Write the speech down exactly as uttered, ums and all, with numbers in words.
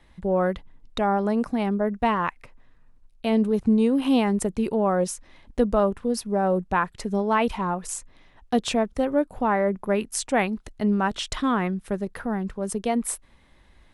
board, Darling clambered back, and with new hands at the oars, the boat was rowed back to the lighthouse, a trip that required great strength and much time, for the current was against.